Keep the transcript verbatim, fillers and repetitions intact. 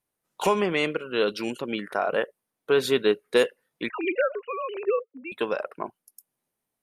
Come membro della giunta militare, presiedette il comitato economico di governo.